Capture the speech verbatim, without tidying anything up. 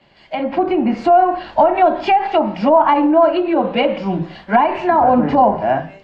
and putting the soil on your chest of drawer, I know, in your bedroom, right now on top.